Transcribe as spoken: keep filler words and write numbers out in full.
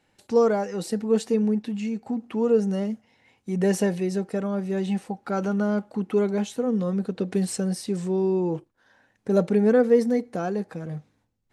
explorar. Eu sempre gostei muito de culturas, né? E dessa vez eu quero uma viagem focada na cultura gastronômica. Eu tô pensando se vou pela primeira vez na Itália, cara.